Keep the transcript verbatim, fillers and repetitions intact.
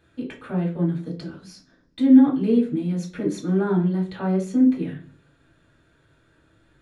cried one of the doves. "Do not leave me as Prince Milan left Hyacinthia."